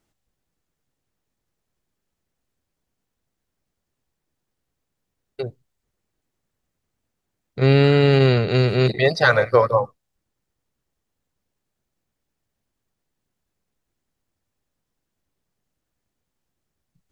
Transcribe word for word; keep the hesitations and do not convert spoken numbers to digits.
嗯嗯嗯嗯，勉强能沟通。